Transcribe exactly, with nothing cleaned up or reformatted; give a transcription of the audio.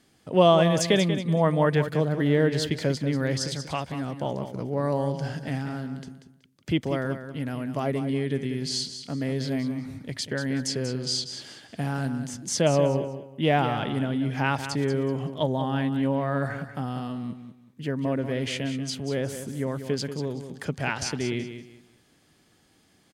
Well, and it's getting, it's getting more and more difficult every year just because, because new races are popping up all over the world, and people are, you know, inviting you to these amazing experiences. And so, yeah, you know, you have to align your um, your motivations with your physical capacity